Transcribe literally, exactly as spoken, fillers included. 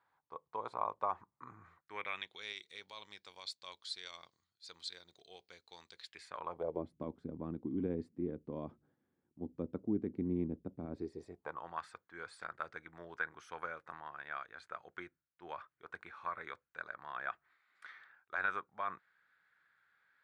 To- toisaalta tuodaan niin kuin ei, ei valmiita vastauksia, semmoisia niin kuin O P-kontekstissa olevia vastauksia, vaan niin kuin yleistietoa, mutta että kuitenkin niin, että pääsisi sitten omassa työssään tai jotenkin muuten niin kuin soveltamaan ja, ja sitä opittua jotenkin harjoittelemaan. Ja lähinnä vaan